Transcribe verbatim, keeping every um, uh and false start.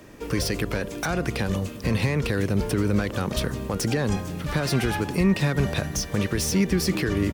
Please take your pet out of the kennel and hand carry them through the magnometer. Once again, for passengers with in-cabin pets, when you proceed through security,